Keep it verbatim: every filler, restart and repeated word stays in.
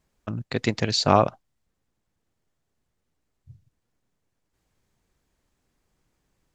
che ti interessava.